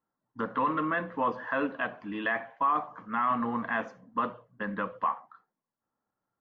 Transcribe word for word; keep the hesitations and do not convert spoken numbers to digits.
The tournament was held at Lilac Park, now known as Bud Bender Park.